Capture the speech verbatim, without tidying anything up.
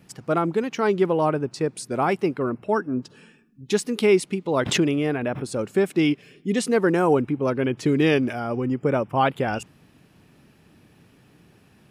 But I'm going to try and give a lot of the tips that I think are important, just in case people are tuning in at episode fifty. You just never know when people are going to tune in uh, when you put out podcasts.